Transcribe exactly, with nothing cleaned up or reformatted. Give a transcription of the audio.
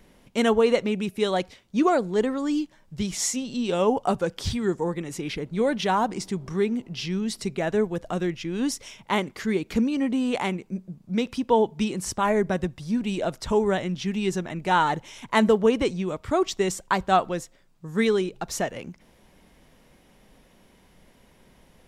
in a way that made me feel like you are literally the C E O of a kiruv organization. Your job is to bring Jews together with other Jews and create community and make people be inspired by the beauty of Torah and Judaism and God. And the way that you approach this, I thought was really upsetting.